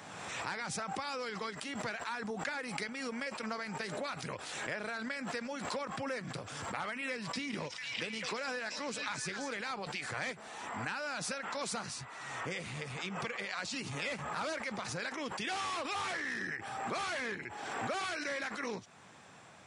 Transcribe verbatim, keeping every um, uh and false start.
Agazapado el goalkeeper Al-Bukhari, que mide un metro noventa y cuatro. Es realmente muy corpulento. Va a venir el tiro de Nicolás de la Cruz. Asegure la Botija, ¿eh? Nada de hacer cosas eh, eh, allí, ¿eh? A ver qué pasa. De la Cruz tiró. ¡Gol! ¡Gol! ¡Gol de la Cruz!